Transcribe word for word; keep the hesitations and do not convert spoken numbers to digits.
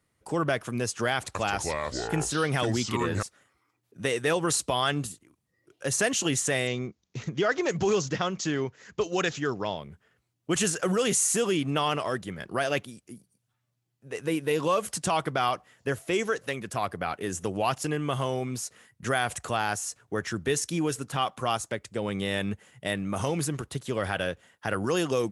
quarterback from this draft class, class. considering how considering weak it is, they, they'll respond essentially saying the argument boils down to, but what if you're wrong? Which is a really silly non-argument, right? Like they, they love to talk about, their favorite thing to talk about is the Watson and Mahomes draft class, where Trubisky was the top prospect going in, and Mahomes in particular had a had a really low